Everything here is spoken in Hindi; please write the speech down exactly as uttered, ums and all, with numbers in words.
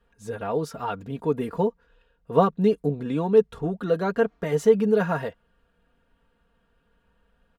ज़रा उस आदमी को देखो, वह अपनी उँगलियों में थूक लगाकर पैसे गिन रहा है।